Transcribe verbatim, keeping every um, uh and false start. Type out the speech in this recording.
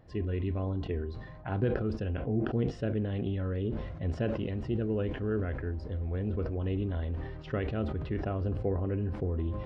See Lady Volunteers. Abbott posted an oh point seven nine E R A and set the N C double A career records in wins with one eighty-nine, strikeouts with two thousand four hundred forty,